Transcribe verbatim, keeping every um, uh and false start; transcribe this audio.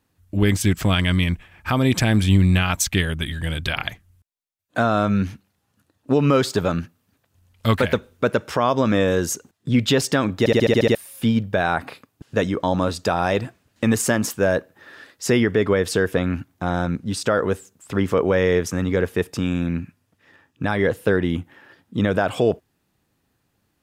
wingsuit flying, I mean, how many times are you not scared that you're going to die? Um, well, most of them. Okay. But the, but the problem is you just don't get, get, get, get feedback that you almost died, in the sense that, say you're big wave surfing, um, you start with three foot waves and then you go to fifteen. Now you're at thirty. You know, that whole